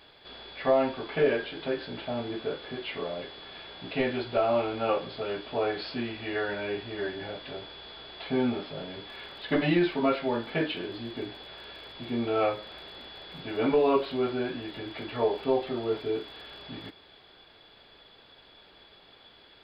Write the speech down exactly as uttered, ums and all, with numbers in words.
trying for pitch, it takes some time to get that pitch right. You can't just dial in a note and say play C here and A here. You have to tune the thing, which can be used for much more than pitches. You can you can uh, do envelopes with it. You can control a filter with it. You can